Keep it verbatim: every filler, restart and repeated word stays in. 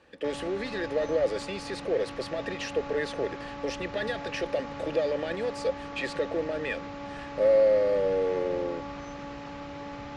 То есть вы увидели два глаза, снизьте скорость, посмотрите, что происходит. Потому что непонятно, что там, куда ломанется, через какой момент.